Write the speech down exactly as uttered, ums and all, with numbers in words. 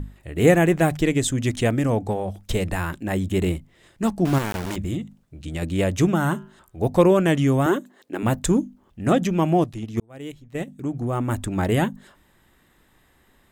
rĩera rĩthakire gĩcunjĩ kĩa mĩrongo kenda na igĩrĩ. No kuma aramithi nginyagia Juma gũkorwo na riũa na matu, no Jumamothi riũa rĩhithe rungu wa matu marĩa